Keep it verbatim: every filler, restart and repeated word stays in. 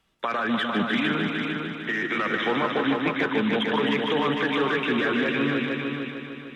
para discutir eh, la reforma política con dos proyectos anteriores que ya habían